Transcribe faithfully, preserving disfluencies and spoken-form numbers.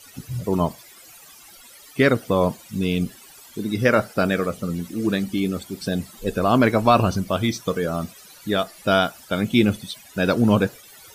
runo kertoo, niin jotenkin herättää Nerudasta uuden kiinnostuksen Etelä-Amerikan varhaisempaan historiaan. Ja tämä tällainen kiinnostus näitä unohdet,